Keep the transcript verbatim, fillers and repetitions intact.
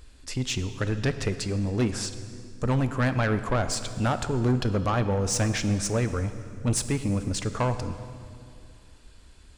teach you or to dictate to you in the least, but only grant my request not to allude to the Bible as sanctioning slavery when speaking with Mister Carlton.